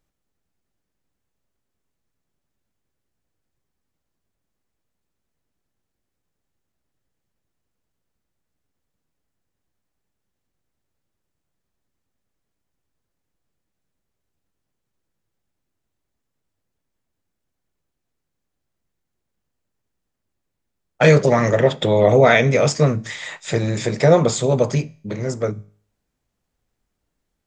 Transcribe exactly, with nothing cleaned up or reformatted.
ايوه طبعا جربته، هو عندي اصلا في ال... في الكلام، بس هو بطيء بالنسبه